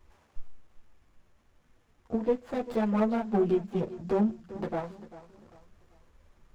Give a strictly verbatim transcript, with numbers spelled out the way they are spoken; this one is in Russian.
Улица Джамала Булиди, дом два.